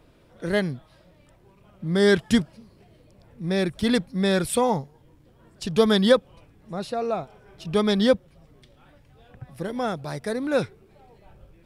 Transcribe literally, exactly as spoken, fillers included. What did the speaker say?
ren meilleur tube meilleur clip meilleur son ci domaine yëpp macha allah ci domaine yëpp vraiment Baye Karim la